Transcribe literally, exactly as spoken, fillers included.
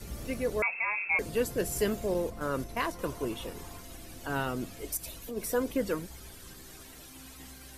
to get work. Just the simple um, task completion. Um, it's taking some kids a